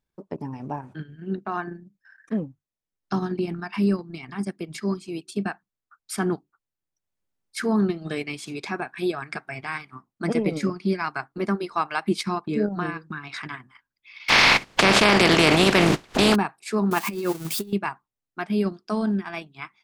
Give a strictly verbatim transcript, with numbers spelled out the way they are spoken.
เป็นยังไงบ้าง? อืม ตอน อืม ตอนเรียนมัธยมเนี่ย น่าจะเป็นช่วงชีวิตที่แบบสนุก ช่วงหนึ่งเลยในชีวิต ถ้าแบบให้ย้อนกลับไปได้เนาะ มันอืจะเป็นช่วงม ที่เราแบบไม่ต้องมีความรับผิดชอบเอยือะมากม มายขนาดนั้น แค่ แค่เรียน ๆ นี่เป็น นี่แบบช่วงมัธยมที่แบบมัธยมต้น อะไรอย่างเงี้ย